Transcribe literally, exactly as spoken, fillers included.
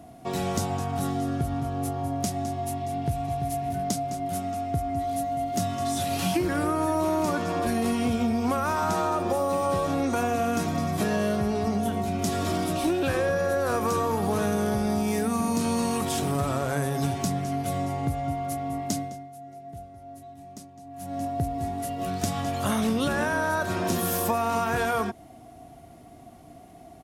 Let the fire